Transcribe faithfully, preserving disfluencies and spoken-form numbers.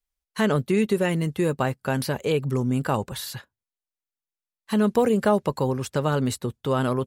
Hän on tyytyväinen työpaikkaansa Ekblomin kaupassa. Hän on Porin kauppakoulusta valmistuttuaan ollut